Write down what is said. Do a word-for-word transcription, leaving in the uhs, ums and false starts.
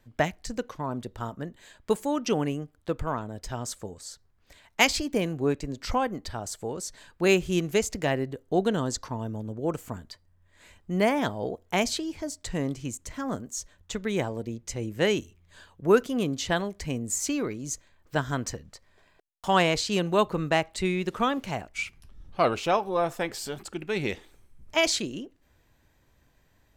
back to the crime department before joining the Piranha Task Force. Ashy then worked in the Trident Task Force, where he investigated organised crime on the waterfront. Now, Ashy has turned his talents to reality T V, working in Channel ten's series The Hunted. Hi Ashy, and welcome back to the Crime Couch. Hi Rochelle, uh, thanks, uh, it's good to be here. Ashy,